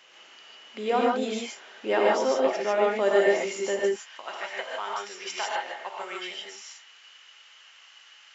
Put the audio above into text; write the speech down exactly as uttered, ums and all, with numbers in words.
Beyond these, we are also exploring further assistance for affected farms to restart their operations.